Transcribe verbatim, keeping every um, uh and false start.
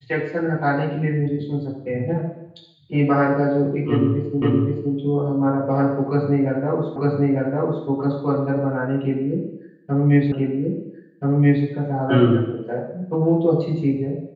Distraction हटाने के लिए म्यूजिक सुन सकते हैं ना, कि बाहर का जो एक हम्म तरीके से एक तरीके से जो हमारा बाहर फोकस नहीं कर रहा, उस फोकस को अंदर बनाने के लिए हमें म्यूजिक के लिए हमें म्यूजिक का सहारा लेना हम्म पड़ता है, तो वो तो अच्छी चीज है।